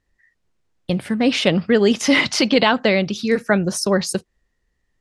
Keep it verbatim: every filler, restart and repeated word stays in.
information really to, to get out there and to hear from the source of